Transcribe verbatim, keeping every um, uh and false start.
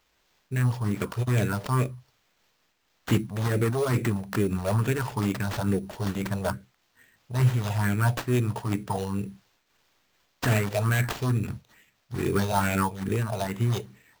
นั่งคุยกับเพื่อนแล้วก็จิบเบียร์ไปด้วยกึ่มๆแล้วมันก็จะคุยกันสนุกคุยกันแบบได้เฮฮามากขึ้นคุยตรงใจกันมากขึ้นหรือเวลาเรามีเรื่องอะไรที่